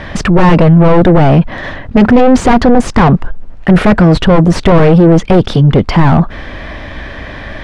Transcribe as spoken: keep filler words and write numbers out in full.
The wagon rolled away. McLean sat on a stump, and Freckles told the story he was aching to tell.